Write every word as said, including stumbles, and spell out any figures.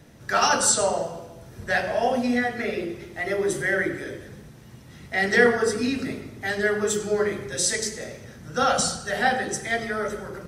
God saw that all he had made, and it was very good. And there was evening, and there was morning, the sixth day. Thus the heavens and the earth were